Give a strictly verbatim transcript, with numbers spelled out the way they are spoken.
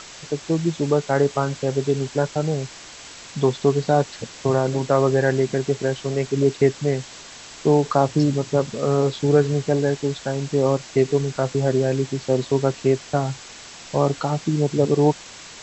कह सकते हो कि सुबह साढ़े पाँच छह बजे निकला था मैं दोस्तों के साथ, थोड़ा लूटा वगैरह लेकर के फ्रेश होने के लिए खेत में। तो काफी मतलब अ, सूरज निकल रहे थे उस टाइम पे, और खेतों में काफी हरियाली थी, सरसों का खेत था। और काफी मतलब रोड